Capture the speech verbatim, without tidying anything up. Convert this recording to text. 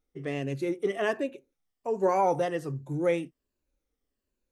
advantage. And, and I think overall that is a great